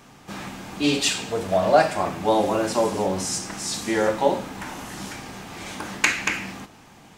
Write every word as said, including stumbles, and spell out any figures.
each with one electron. Well, when its orbital is spherical,